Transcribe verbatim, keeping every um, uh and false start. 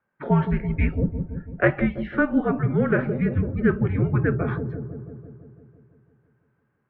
Branche des libéraux accueillit favorablement l'arrivée de Louis-Napoléon Bonaparte.